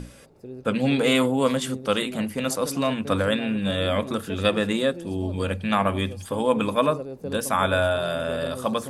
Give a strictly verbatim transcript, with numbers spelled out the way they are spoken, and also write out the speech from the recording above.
فالمهم ايه، وهو ماشي في الطريق كان في ناس اصلا طالعين آه، عطلة في الغابة ديت وراكنين عربيتهم، فهو بالغلط داس على، خبط